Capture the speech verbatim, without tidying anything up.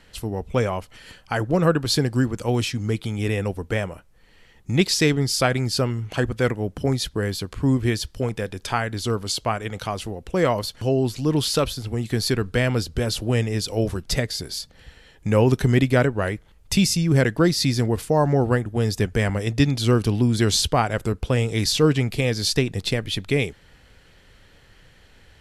football playoff. I one hundred percent agree with O S U making it in over Bama. Nick Saban citing some hypothetical point spreads to prove his point that the Tide deserve a spot in the college football playoffs holds little substance when you consider Bama's best win is over Texas. No, the committee got it right. T C U had a great season with far more ranked wins than Bama and didn't deserve to lose their spot after playing a surging Kansas State in a championship game.